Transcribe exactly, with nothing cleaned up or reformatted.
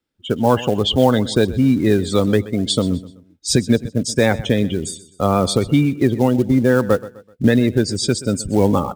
Chip Marshall this morning said he is uh, making some significant staff changes. Uh, so he is going to be there, but many of his assistants will not.